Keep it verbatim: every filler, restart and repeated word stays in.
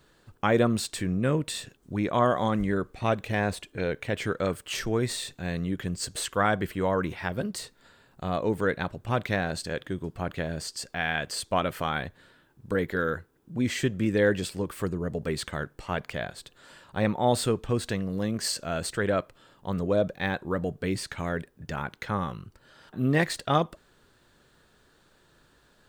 Items to note, we are on your podcast uh, catcher of choice, and you can subscribe if you already haven't uh, over at Apple Podcasts, at Google Podcasts, at Spotify, Breaker. We should be there. Just look for the Rebel Base Card podcast. I am also posting links uh, straight up on the web at rebel base card dot com. Next up,